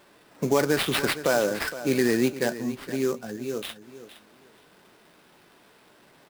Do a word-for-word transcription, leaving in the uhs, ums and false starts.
Guarda sus espadas y le dedica un frío adiós.